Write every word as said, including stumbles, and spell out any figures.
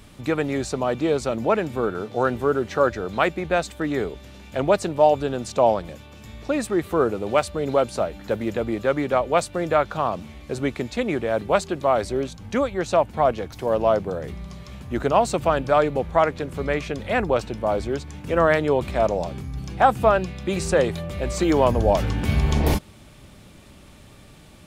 given you some ideas on what inverter or inverter charger might be best for you and what's involved in installing it. Please refer to the West Marine website, w w w dot west marine dot com, as we continue to add West Advisors do-it-yourself projects to our library. You can also find valuable product information and West Advisors in our annual catalog. Have fun, be safe, and see you on the water.